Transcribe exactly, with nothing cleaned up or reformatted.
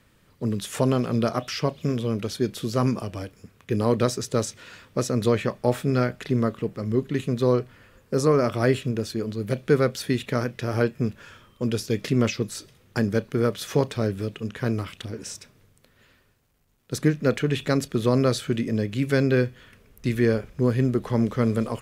und uns voneinander abschotten, sondern dass wir zusammenarbeiten. Genau das ist das, was ein solcher offener Klimaclub ermöglichen soll. Er soll erreichen, dass wir unsere Wettbewerbsfähigkeit erhalten und dass der Klimaschutz ein Wettbewerbsvorteil wird und kein Nachteil ist. Das gilt natürlich ganz besonders für die Energiewende, die wir nur hinbekommen können, wenn auch